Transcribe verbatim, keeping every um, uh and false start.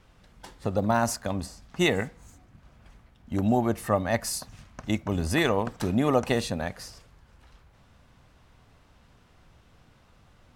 So the mass comes here. You move it from x equal to zero to a new location x.